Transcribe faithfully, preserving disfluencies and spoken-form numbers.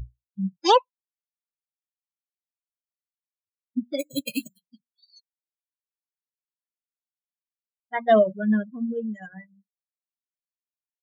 Ta đồ con nào thông minh rồi.